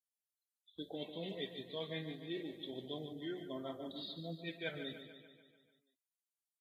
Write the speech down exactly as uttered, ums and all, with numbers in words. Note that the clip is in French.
Ce canton était organisé autour d'Anglure dans l'arrondissement d'Épernay.